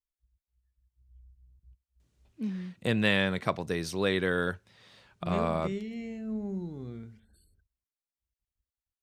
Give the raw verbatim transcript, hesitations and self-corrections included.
Mhm. And then a couple days later, Meu uh Deus!